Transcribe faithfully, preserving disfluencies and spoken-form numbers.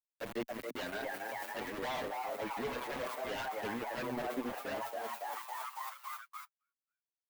també cristiana, ajudar els joves cristians a lluitar amb la llibertat.